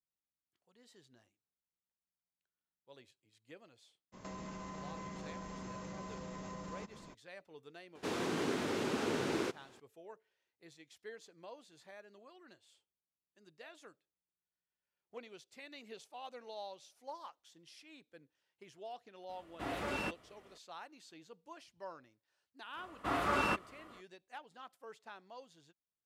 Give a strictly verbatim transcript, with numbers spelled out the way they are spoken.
What is his name? Well, he's, he's given us a lot of examples of that. The greatest example of the name of God times before is the experience that Moses had in the wilderness, in the desert, when he was tending his father-in-law's flocks and sheep, and he's walking along one day, and he looks over the side, and he sees a bush burning. Now, I would contend to you that that was not the first time Moses